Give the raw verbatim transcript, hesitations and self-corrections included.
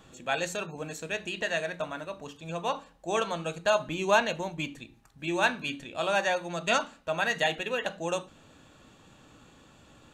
बालेश्वर भुवनेश्वर दुईटा जगह तुम मान पोस्टिंग हम कोड मन रखी था बी वन एवं B three B one B three अलग जगह को तुम जापर यहाँ कोड